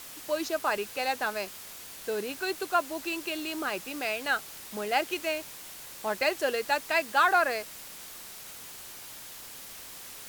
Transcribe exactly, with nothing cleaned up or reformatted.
पयशे फारीक केल्यात हांवें, तरीकय तुका बुकिंग केल्ली म्हायती मेळना म्हळ्यार कितें? हॉटेल चलयतात काय गाडो रे?